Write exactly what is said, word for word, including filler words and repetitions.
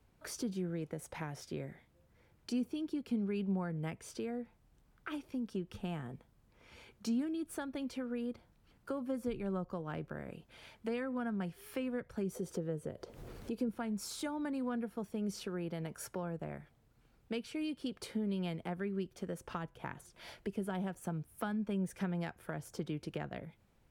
books did you read this past year? Do you think you can read more next year? I think you can. Do you need something to read? Go visit your local library. They are one of my favorite places to visit. You can find so many wonderful things to read and explore there. Make sure you keep tuning in every week to this podcast because I have some fun things coming up for us to do together.